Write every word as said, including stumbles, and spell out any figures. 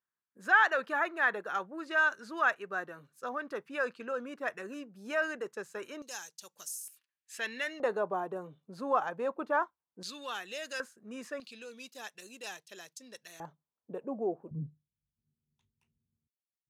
Za a ɗauki hanya daga Abuja zuwa Ibadan tsawon tafiyar kilomita ɗari biyar da casa'in da takwas. Sannan daga Ibadan zuwa Abeokuta zuwa Legas nisan kilomita ɗari da talatin da ɗaya da ɗigo huɗu.